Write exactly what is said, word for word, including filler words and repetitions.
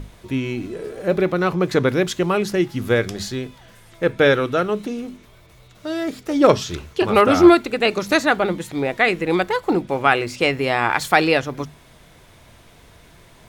ότι έπρεπε να έχουμε ξεμπερδέψει και μάλιστα η κυβέρνηση επέρονταν ότι έχει τελειώσει. Και γνωρίζουμε αυτά. Ότι και τα είκοσι τέσσερα πανεπιστημιακά ιδρύματα έχουν υποβάλει σχέδια ασφαλείας όπως